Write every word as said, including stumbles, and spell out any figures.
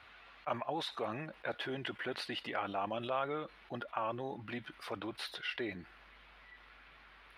Am Ausgang ertönte plötzlich die Alarmanlage und Arno blieb verdutzt stehen.